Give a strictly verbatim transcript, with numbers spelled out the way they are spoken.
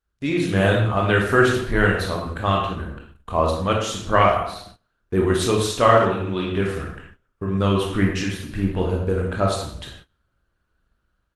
These men, on their first appearance on the continent, caused much surprise. They were so startlingly different from those creatures the people had been accustomed to.